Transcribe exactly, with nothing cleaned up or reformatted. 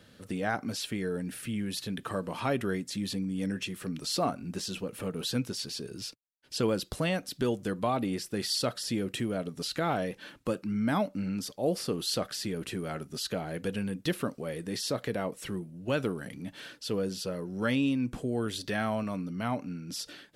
of the atmosphere and fused into carbohydrates using the energy from the sun. This is what photosynthesis is. So as plants build their bodies, they suck C O two out of the sky, but mountains also suck C O two out of the sky, but in a different way. They suck it out through weathering. So as uh, rain pours down on the mountains,